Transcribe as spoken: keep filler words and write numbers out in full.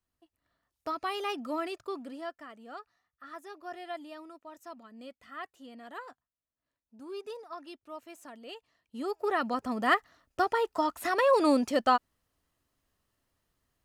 तपाईँलाई गणितको गृहकार्य आज गरेर ल्याउनुपर्छ भन्ने थाहा थिएन र? दुई दिनअघि प्रोफेसरले यो कुरा बताउँदा तपाईँ कक्षामै हुनुहुन्थ्यो त।